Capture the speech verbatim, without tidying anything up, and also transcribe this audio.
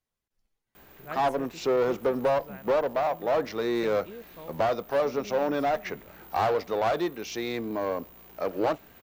Confidence uh, has been brought, brought about largely uh, by the President's own inaction. I was delighted to see him uh, once